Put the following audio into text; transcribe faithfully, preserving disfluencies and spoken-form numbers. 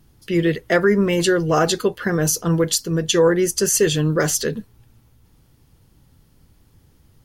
disputed every major logical premise on which the majority's decision rested.